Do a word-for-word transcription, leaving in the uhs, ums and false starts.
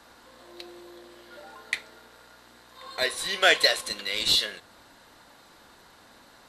I see my destination.